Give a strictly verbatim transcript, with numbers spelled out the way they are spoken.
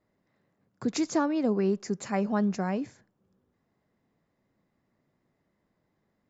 could you tell me the way to Tai Hwan Drive